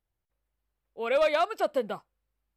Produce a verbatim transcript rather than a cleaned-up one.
俺はヤムチャってんだ。